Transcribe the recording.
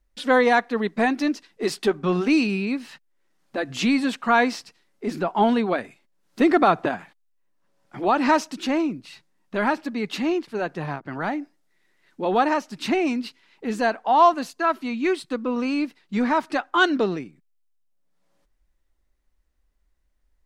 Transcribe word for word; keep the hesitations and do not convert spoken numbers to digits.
This very act of repentance is to believe that Jesus Christ is the only way. Think about that. What has to change? There has to be a change for that to happen, right? Well, what has to change is that all the stuff you used to believe, you have to unbelieve.